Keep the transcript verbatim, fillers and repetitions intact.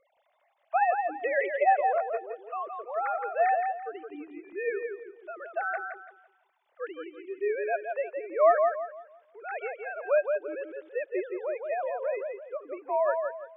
Mississippi, we can't race, it's gonna be hard.